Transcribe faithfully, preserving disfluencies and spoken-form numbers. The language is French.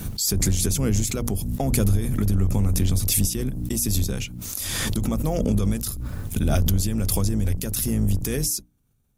Cette législation est juste là pour encadrer le développement de l'intelligence artificielle et ses usages. Donc maintenant, on doit mettre la deuxième, la troisième et la quatrième vitesse